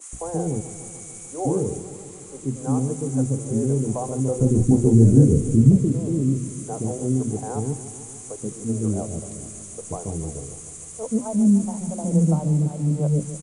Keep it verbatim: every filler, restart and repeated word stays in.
plan. Yours. It's not that you have committed a promise other before you did it. It means not only your past, but even your outcome, the final one. So I didn't ask that I was lying.